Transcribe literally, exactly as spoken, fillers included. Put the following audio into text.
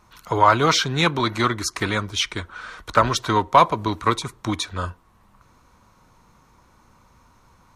У Алеши не было георгиевской ленточки, потому что его папа был против Путина.